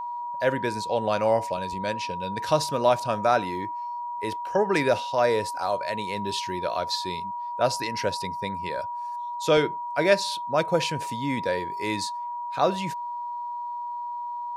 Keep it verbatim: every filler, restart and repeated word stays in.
every business online or offline, as you mentioned. And the customer lifetime value is probably the highest out of any industry that I've seen. That's the interesting thing here. So I guess my question for you, Dave, is how did you